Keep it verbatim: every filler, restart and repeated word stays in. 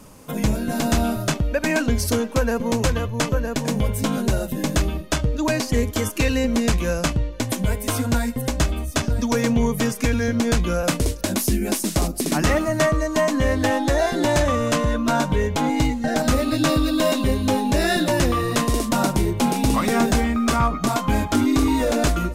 Oh, your love. Baby, you look so incredible, incredible, incredible. And one thing I love you. The way you shake is killing me, girl. Tonight is your night. The way you move is killing me, girl. I'm serious about you. Le le le le le le le le, my baby. Le le le le le le le le, my baby. Oh, yeah, green now, my baby. Yeah.